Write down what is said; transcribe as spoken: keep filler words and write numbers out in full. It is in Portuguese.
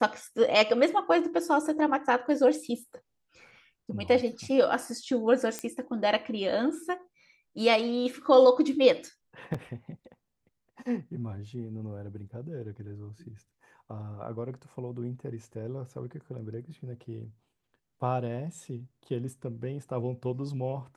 Só que é a mesma coisa do pessoal ser traumatizado com o Exorcista. Muita Nossa. gente assistiu o Exorcista quando era criança e aí ficou louco de medo. Imagino, não era brincadeira aquele Exorcista. Ah, agora que tu falou do Interstellar, sabe o que eu lembrei, Cristina? Que parece que eles também estavam todos mortos.